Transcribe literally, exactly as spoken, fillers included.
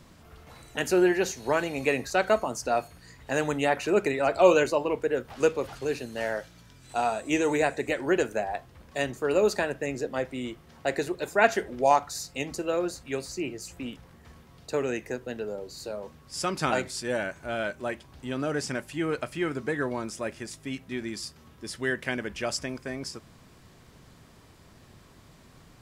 And so they're just running and getting stuck up on stuff. And then when you actually look at it, you're like, oh, there's a little bit of lip of collision there. Uh, either we have to get rid of that. And for those kind of things, it might be like, because if Ratchet walks into those, you'll see his feet totally clip into those. So sometimes, like, yeah, uh, like you'll notice in a few a few of the bigger ones, like his feet do these this weird kind of adjusting things.